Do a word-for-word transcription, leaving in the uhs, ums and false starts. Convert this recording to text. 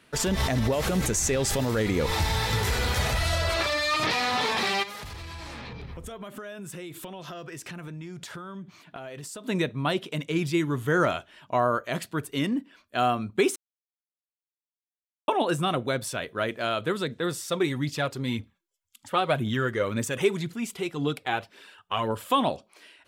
And welcome to Sales Funnel Radio. What's up, my friends? Hey, Funnel Hub is kind of a new term. Uh, it is something that Mike and A J Rivera are experts in. Um, basically, Funnel is not a website, right? Uh, there was a there was somebody who reached out to me, it's probably about a year ago, and they said, "Hey, would you please take a look at our funnel?"